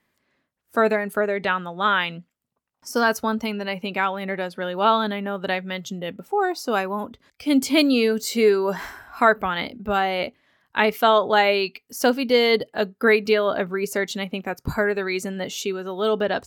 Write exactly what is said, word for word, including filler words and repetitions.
further and further down the line. So that's one thing that I think Outlander does really well, and I know that I've mentioned it before, so I won't continue to harp on it, but I felt like Sophie did a great deal of research, and I think that's part of the reason that she was a little bit up-